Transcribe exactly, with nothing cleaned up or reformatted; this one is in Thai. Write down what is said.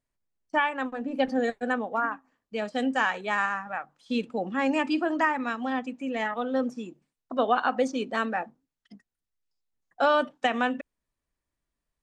ใช่นางเป็นพี่กระเทยแล้วนางบอกว่าเดี๋ยวฉันจ่ายยาแบบฉีดผมให้เนี่ยพี่เพิ่งได้มาเมื่ออาทิตย์ที่แล้วก็เริ่มฉีดเขาบอกว่าเอาไปฉีดตามแบบเออแต่มัน